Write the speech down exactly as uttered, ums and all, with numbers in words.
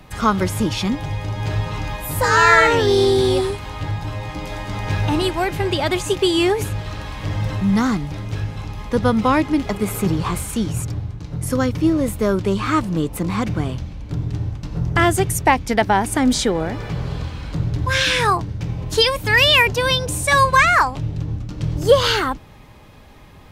conversation. Sorry! Any word from the other C P Us? None. The bombardment of the city has ceased, so I feel as though they have made some headway. As expected of us, I'm sure. Wow! Q three are doing so well! Yeah!